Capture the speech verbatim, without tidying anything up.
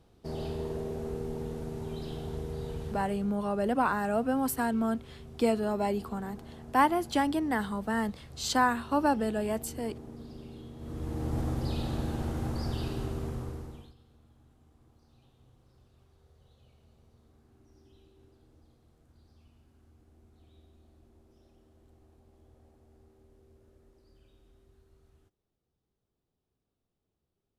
برای مقابله با اعراب مسلمان گردآوری کنند. بعد از جنگ نهاوند، شهرها و ولایت